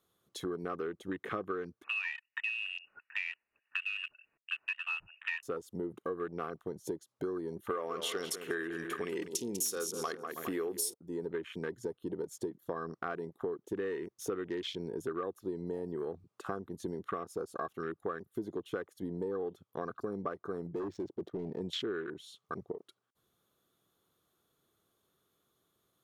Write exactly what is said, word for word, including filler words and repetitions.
to another to recover and process moved over nine point six billion dollars for all insurance carriers in twenty eighteen, says Mike Fields, the innovation executive at State Farm, adding, quote, "Today, subrogation is a relatively manual, time-consuming process, often requiring physical checks to be mailed on a claim-by-claim basis between insurers," unquote.